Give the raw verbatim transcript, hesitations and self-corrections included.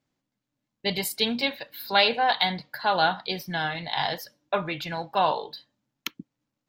The distinctive flavor and color is known as "Original Gold".